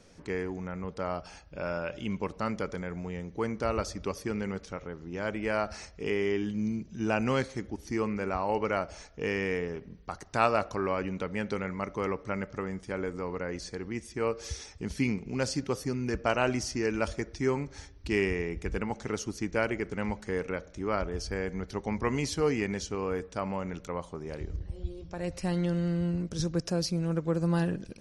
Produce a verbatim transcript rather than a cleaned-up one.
que es una nota eh, importante a tener muy en cuenta, la situación de nuestra red viaria, el, la no ejecución de las obras eh, pactadas con los ayuntamientos en el marco de los planes provinciales de obras y servicios, en fin, una situación de parálisis en la gestión que, que tenemos que resucitar y que tenemos que reactivar. Ese es nuestro compromiso y en eso estamos en el trabajo diario. Y para este año un presupuesto, si no recuerdo mal,